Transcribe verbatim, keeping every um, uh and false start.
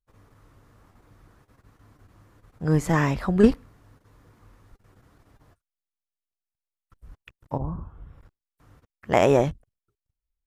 Người xài không biết. Ủa? Lẹ vậy?